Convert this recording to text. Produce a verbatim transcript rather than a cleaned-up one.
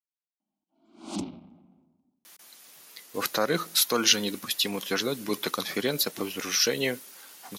Во-вторых, столь же недопустимо утверждать, будто Конференция по разоружению функционирует